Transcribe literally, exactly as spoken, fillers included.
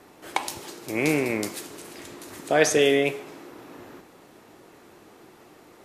Mmm. Bye, Sadie.